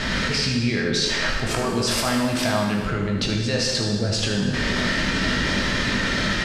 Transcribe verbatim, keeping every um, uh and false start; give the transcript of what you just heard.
sixty years before it was finally found and proven to exist to Western